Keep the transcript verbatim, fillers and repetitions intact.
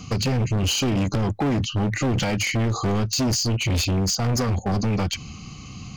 的建筑是一个贵族住宅区和祭祀举行丧葬活动的